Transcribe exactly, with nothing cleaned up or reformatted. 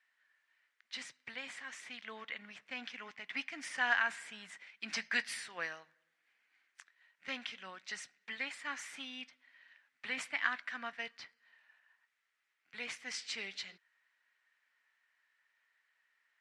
Just bless our seed, Lord, and we thank you, Lord, that we can sow our seeds into good soil. Thank you, Lord. Just bless our seed, bless the outcome of it, bless this church, and